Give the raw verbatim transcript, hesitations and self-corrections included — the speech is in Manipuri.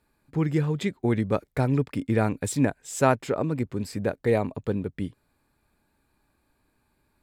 ꯃꯅꯤꯄꯨꯔꯒꯤ ꯍꯧꯖꯤꯛ ꯑꯣꯏꯔꯤꯕ ꯀꯥꯡꯂꯨꯞꯀꯤ ꯏꯔꯥꯡ ꯑꯁꯤꯅ ꯁꯥꯇ꯭ꯔ ꯑꯃꯒꯤ ꯄꯨꯟꯁꯤꯗ ꯀꯌꯥꯝ ꯑꯄꯟꯕ ꯄꯤ?